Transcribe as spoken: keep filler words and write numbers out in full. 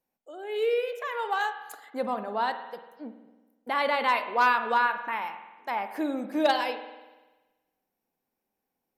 เอ้ยใช่ป่าวะอย่าบอกนะว่าได้ได้ได้ว่างว่างแต่แต่คือคืออะไร